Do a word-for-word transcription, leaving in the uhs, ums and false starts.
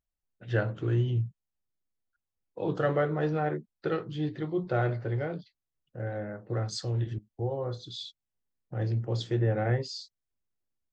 Já atuei, ou eu trabalho mais na área tra- de tributário, tá ligado? É, apuração ali de impostos, mais impostos federais.